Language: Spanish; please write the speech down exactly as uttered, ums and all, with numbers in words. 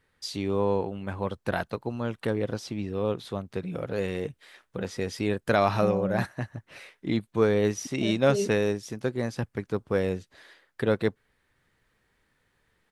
recibió un mejor trato como el que había recibido su anterior, eh, por así decir, Oh, trabajadora. Y pues sí, no ok. sé, siento que en ese aspecto pues creo que